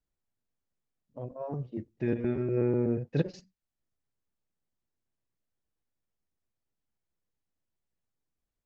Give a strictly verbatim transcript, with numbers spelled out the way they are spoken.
Oh gitu. Terus